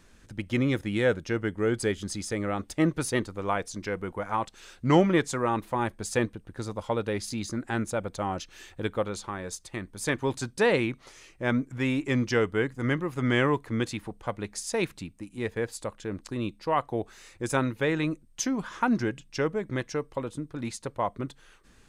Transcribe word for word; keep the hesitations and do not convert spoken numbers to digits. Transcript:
At the beginning of the year, the Joburg Roads Agency saying around ten percent of the lights in Joburg were out. Normally it's around five percent, but because of the holiday season and sabotage, it had got as high as ten percent. Well, today, um, the in Joburg, the member of the Mayoral Committee for Public Safety, the E F F's Doctor Mcini Trako, is unveiling two hundred Joburg Metropolitan Police Department